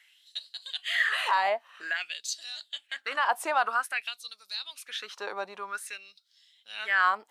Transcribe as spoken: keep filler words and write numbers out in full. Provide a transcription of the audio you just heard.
I love it. Ja. Lena, erzähl mal, du hast da gerade so eine Bewerbungsgeschichte, über die du ein bisschen... Ja. ja,